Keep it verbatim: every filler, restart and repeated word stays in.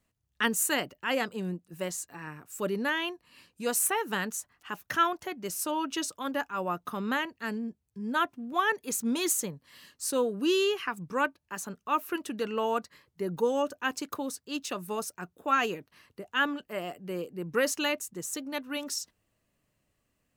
and said, I am in verse uh, forty-nine, your servants have counted the soldiers under our command, and not one is missing. So we have brought as an offering to the Lord the gold articles each of us acquired, the, arm, uh, the, the bracelets, the signet rings,